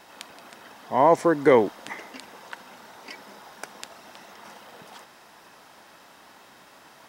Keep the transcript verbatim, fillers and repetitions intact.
All for goat.